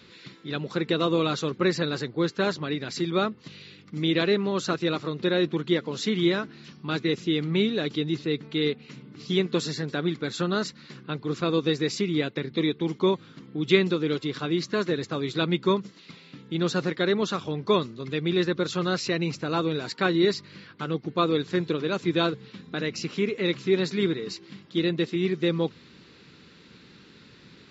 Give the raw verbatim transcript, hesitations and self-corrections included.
Y la mujer que ha dado la sorpresa en las encuestas, Marina Silva. Miraremos hacia la frontera de Turquía con Siria. Más de cien mil, hay quien dice que ciento sesenta mil personas han cruzado desde Siria a territorio turco, huyendo de los yihadistas del Estado Islámico. Y nos acercaremos a Hong Kong, donde miles de personas se han instalado en las calles, han ocupado el centro de la ciudad para exigir elecciones libres. Quieren decidir democráticamente